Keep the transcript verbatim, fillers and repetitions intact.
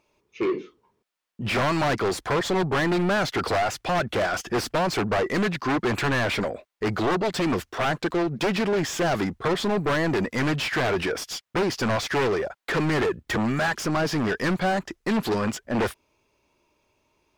Cheers. John Michael's Personal Branding Masterclass podcast is sponsored by Image Group International, a global team of practical, digitally savvy personal brand and image strategists based in Australia, committed to maximizing your impact, influence, and effectiveness.